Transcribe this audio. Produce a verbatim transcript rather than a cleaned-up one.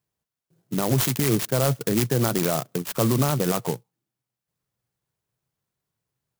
Nagusiki euskaraz egiten ari da, euskalduna delako.